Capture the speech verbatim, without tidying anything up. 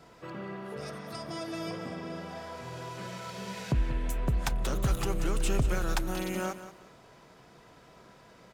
Так как люблю тебя, родная.